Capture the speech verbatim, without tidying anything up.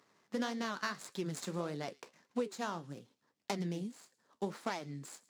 Then I now ask you, Mister Roylake, which are we? Enemies or friends?